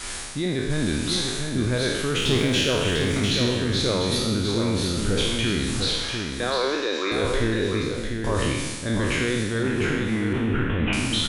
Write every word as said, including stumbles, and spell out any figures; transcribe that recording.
The Independents, who had at first taken shelter and concealed themselves under the wings of the Presbyterians, now evidently appeared at the party and betrayed very tribute and pretensions.